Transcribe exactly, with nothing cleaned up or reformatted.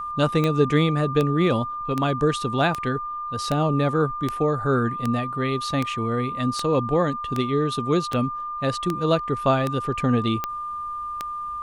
Nothing of the dream had been real, but my burst of laughter, a sound never before heard in that grave sanctuary, and so abhorrent to the ears of wisdom as to electrify the fraternity.